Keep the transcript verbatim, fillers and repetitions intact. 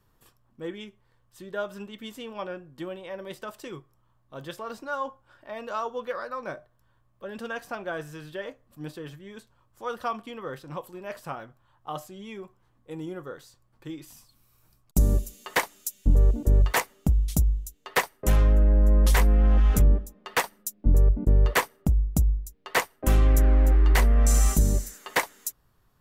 maybe C-Dubs and D P C want to do any anime stuff too. Uh, just let us know, and uh, we'll get right on that. But until next time, guys, this is Jay from Mister J's Reviews for the Comic Universe, and hopefully next time I'll see you in the universe. Peace.